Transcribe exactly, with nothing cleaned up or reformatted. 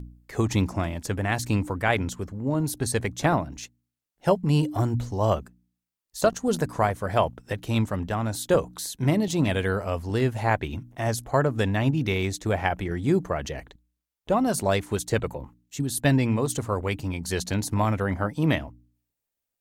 Coaching clients have been asking for guidance with one specific challenge: help me unplug. Such was the cry for help that came from Donna Stokes, managing editor of Live Happy, as part of the ninety days to a Happier You project. Donna's life was typical. She was spending most of her waking existence monitoring her email.